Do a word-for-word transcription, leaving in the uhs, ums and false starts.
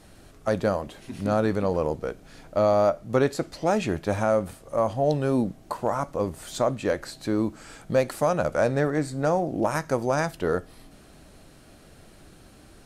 I don't, not even a little bit. Uh, but it's a pleasure to have a whole new crop of subjects to make fun of. And there is no lack of laughter